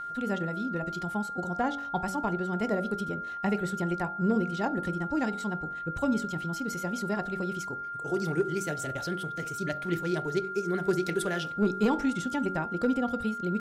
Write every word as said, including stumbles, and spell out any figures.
tous les âges de la vie, de la petite enfance au grand âge, en passant par les besoins d'aide à la vie quotidienne, avec le soutien de l'État non négligeable, le crédit d'impôt et la réduction d'impôt, le premier soutien financier de ces services ouverts à tous les foyers fiscaux. Donc, redisons-le, les services à la personne sont accessibles à tous les foyers imposés et non imposés, quel que soit l'âge. Oui, et en plus du soutien de l'État, les comités d'entreprise, les